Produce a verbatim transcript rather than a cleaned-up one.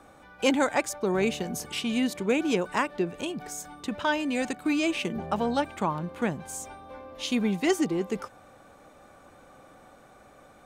In her explorations, she used radioactive inks to pioneer the creation of electron prints. She revisited the